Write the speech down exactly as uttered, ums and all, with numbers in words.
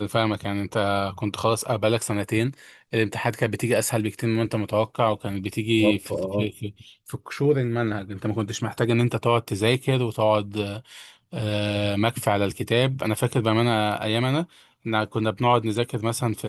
فاهمك. يعني انت كنت خلاص آه، بقالك سنتين، الامتحانات كانت بتيجي اسهل بكتير مما انت متوقع، وكانت بتيجي بالظبط، في في اه. في, في قشور المنهج. انت ما كنتش محتاج ان انت تقعد تذاكر وتقعد آه، مكفي على الكتاب. انا فاكر بامانه ايام انا إن كنا بنقعد نذاكر مثلا في